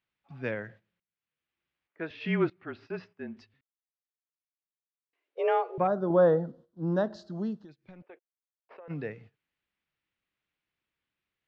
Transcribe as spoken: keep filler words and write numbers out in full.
there. Because she was persistent. You know, by the way, next week is Pentecost Sunday.